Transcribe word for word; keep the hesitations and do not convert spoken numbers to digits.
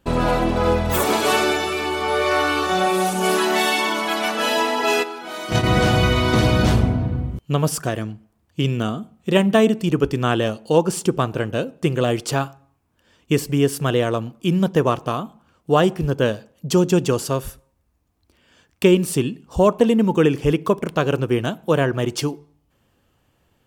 നമസ്കാരം. ഇന്ന് രണ്ടായിരത്തി ഇരുപത്തിനാല് ഓഗസ്റ്റ് പന്ത്രണ്ട് തിങ്കളാഴ്ച. എസ് ബി എസ് മലയാളം ഇന്നത്തെ വാർത്ത വായിക്കുന്നത് ജോജോ ജോസഫ്. കെയ്ൻസിൽ ഹോട്ടലിന് മുകളിൽ ഹെലികോപ്റ്റർ തകർന്നു വീണ് ഒരാൾ മരിച്ചു.